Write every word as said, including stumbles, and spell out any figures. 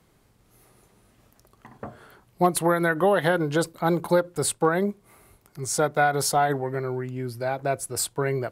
Once we're in there, go ahead and just unclip the spring and set that aside. We're going to reuse that. That's the spring that